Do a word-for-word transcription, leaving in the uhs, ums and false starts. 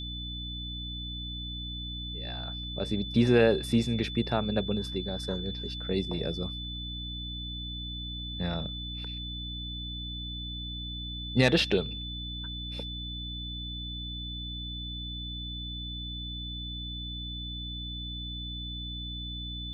Ja, was sie diese Season gespielt haben in der Bundesliga, ist ja wirklich crazy. Also, ja. Ja, das stimmt.